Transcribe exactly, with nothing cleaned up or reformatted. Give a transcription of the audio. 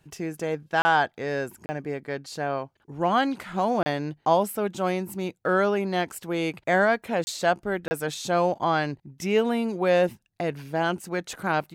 Tuesday. That is going to be a good show. Ron Cohen also joins me early next week. Erica Shepard does a show on dealing with advanced witchcraft.